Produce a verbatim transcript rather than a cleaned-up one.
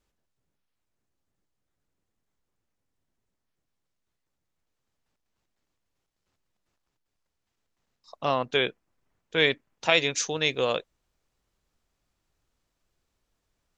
嗯，对对，他已经出那个